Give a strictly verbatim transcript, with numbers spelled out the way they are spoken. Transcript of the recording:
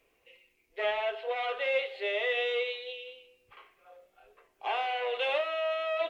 That's what they say. Although